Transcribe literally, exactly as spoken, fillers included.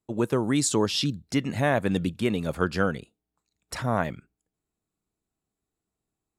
with a resource she didn't have in the beginning of her journey: time.